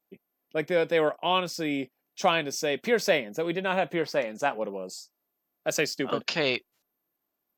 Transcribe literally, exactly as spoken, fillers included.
Like they, they were honestly trying to say pure Saiyans, that we did not have pure Saiyans. That what it was. I say stupid. Okay.